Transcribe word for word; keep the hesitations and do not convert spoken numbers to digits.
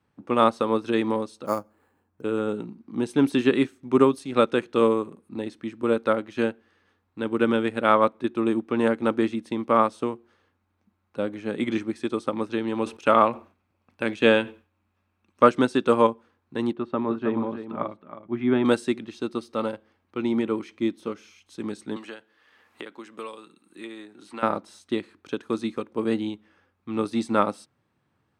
úplná samozřejmost a myslím si, že i v budoucích letech to nejspíš bude tak, že nebudeme vyhrávat tituly úplně jak na běžícím pásu, takže i když bych si to samozřejmě moc přál, takže važme si toho, není to samozřejmost a užívejme si, když se to stane plnými doušky, což si myslím, že jak už bylo i znát z těch předchozích odpovědí, mnozí z nás